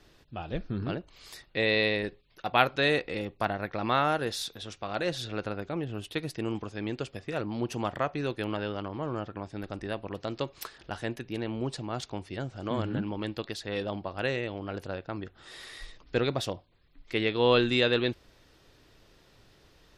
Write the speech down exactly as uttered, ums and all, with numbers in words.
Vale. Uh-huh. ¿Vale? Eh, aparte, eh, para reclamar es, esos pagarés, esas letras de cambio, esos cheques, tienen un procedimiento especial, mucho más rápido que una deuda normal, una reclamación de cantidad. Por lo tanto, la gente tiene mucha más confianza, ¿no? Uh-huh. En el momento que se da un pagaré o una letra de cambio. ¿Pero qué pasó? Que llegó el día del vencimiento